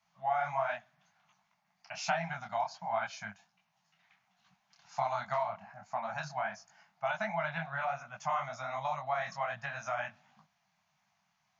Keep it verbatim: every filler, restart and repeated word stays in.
why am I ashamed of the gospel? I should follow God and follow his ways. But I think what I didn't realize at the time is in a lot of ways what I did is I